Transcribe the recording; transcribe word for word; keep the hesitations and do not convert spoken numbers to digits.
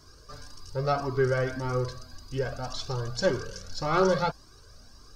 and that would be rate mode. Yeah, that's fine too. So I only had